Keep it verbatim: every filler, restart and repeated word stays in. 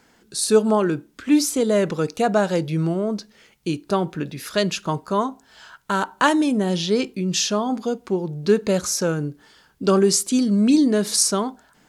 sûrement le plus célèbre cabaret du monde et temple du French Cancan, a aménagé une chambre pour deux personnes, dans le style mille neuf cents,